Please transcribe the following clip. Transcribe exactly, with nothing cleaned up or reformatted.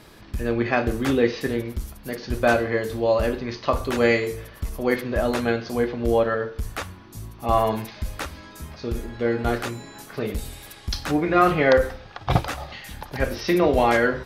And then we have the relay sitting next to the battery here as well. Everything is tucked away, away from the elements, away from water. Um, so very nice and clean. Moving down here, we have the signal wire.